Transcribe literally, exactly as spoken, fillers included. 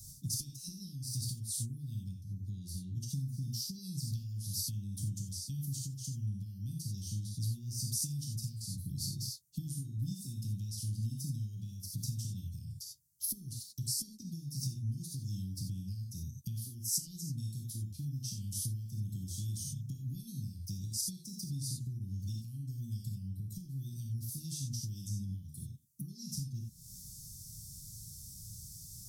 expect headlines to start swirling about the proposal, which could include trillions of dollars of spending to address infrastructure and environmental issues, as well as substantial tax increases. Here's what we think investors need to know about its potential impact. First, expect the bill to take most of the year to be enacted, and for its size and makeup to appear to change throughout the negotiation. But when enacted, expect it to be supportive of the ongoing economic recovery and reflation trades in the market. Early template